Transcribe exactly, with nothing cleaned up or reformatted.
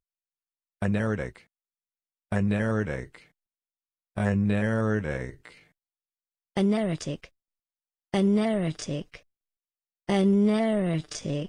Anartic. Anartic. Anartic. Anartic. Anartic. Anartic.